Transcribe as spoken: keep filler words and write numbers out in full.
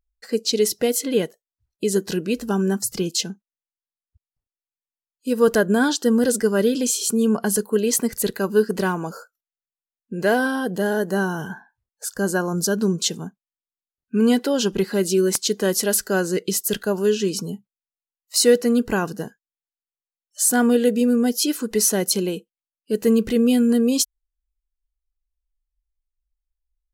хоть через пять лет и затрубит вам навстречу. И вот однажды мы разговорились с ним о закулисных цирковых драмах. «Да, да, да», — сказал он задумчиво. «Мне тоже приходилось читать рассказы из цирковой жизни. Все это неправда. Самый любимый мотив у писателей — это непременно месть